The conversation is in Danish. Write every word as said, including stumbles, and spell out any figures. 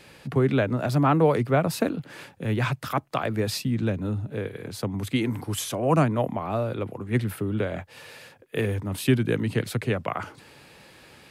på et eller andet. Altså med andre ord, ikke være dig selv. Jeg har dræbt dig ved at sige et eller andet, øh, som måske enten kunne såre dig enormt meget, eller hvor du virkelig følte, at øh, når du siger det der, Michael, så kan jeg bare